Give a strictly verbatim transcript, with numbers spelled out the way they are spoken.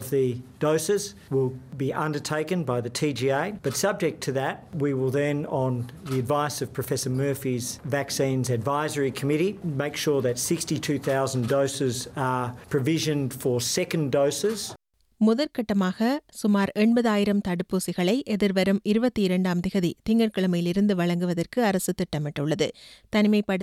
the doses will be undertaken by the T G A, but subject to that, we will then, on the advice of Professor Murphy's Vaccines Advisory Committee, make sure that sixty-two thousand doses are provisioned for second doses. முதற்கட்டமாக சுமார் எண்பதாயிரம் தடுப்பூசிகளை எதிர்வரும் இருபத்தி இரண்டாம் திகதி திங்கட்கிழமையிலிருந்து வழங்குவதற்கு அரசு திட்டமிட்டுள்ளது. தனிமைப்படுத்த